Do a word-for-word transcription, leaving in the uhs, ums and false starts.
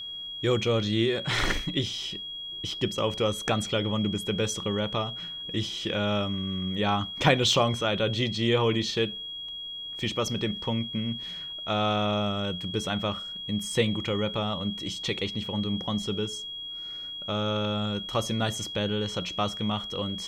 Yo, Georgie, ich, ich geb's auf, du hast ganz klar gewonnen, du bist der bessere Rapper. Ich, ähm, ja, keine Chance, Alter. G G, holy shit. Viel Spaß mit den Punkten. Äh, du bist einfach insane guter Rapper und ich check echt nicht, warum du im Bronze bist. Äh, trotzdem nices Battle, es hat Spaß gemacht und